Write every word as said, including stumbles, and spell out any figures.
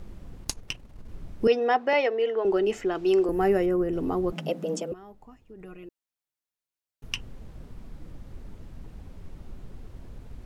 Winy mabeyo miluongo ni flamingo maywayo welo mawuok e pinje maoko yudore